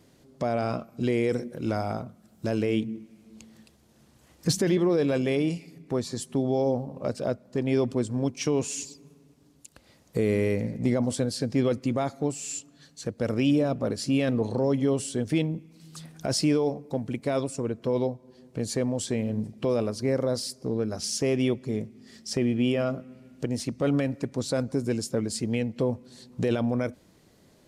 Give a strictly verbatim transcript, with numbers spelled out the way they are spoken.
para leer la, la ley. Este libro de la ley, pues estuvo, ha, ha tenido pues muchos, eh, digamos en ese sentido, altibajos, se perdía, aparecían los rollos, en fin, ha sido complicado, sobre todo, pensemos en todas las guerras, todo el asedio que se vivía principalmente pues antes del establecimiento de la monarquía.